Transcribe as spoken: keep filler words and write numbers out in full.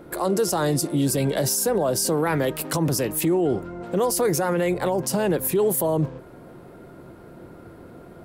on designs using a similar ceramic composite fuel, and also examining an alternate fuel form